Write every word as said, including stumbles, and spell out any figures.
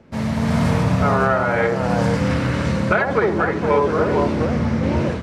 All right. It's actually pretty close range.